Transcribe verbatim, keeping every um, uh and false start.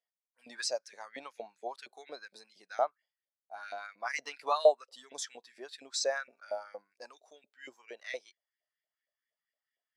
om die wedstrijd te gaan winnen of om voor te komen. Dat hebben ze niet gedaan. Uh, maar ik denk wel dat die jongens gemotiveerd genoeg zijn. Uh, en ook gewoon puur voor hun eigen